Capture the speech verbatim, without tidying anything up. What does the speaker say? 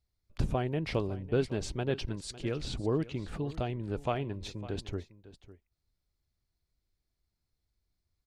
Financial and business management skills working full-time in the finance industry.